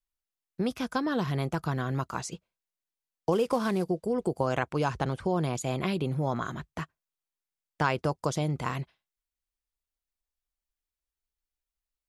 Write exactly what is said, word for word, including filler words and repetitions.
Mikä kamala hänen takanaan makasi? Olikohan joku kulkukoira pujahtanut huoneeseen äidin huomaamatta? Tai tokko sentään.